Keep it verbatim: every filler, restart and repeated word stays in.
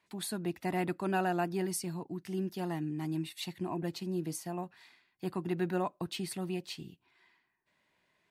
Působy, které dokonale ladily s jeho útlým tělem, na němž všechno oblečení viselo, jako kdyby bylo o číslo větší.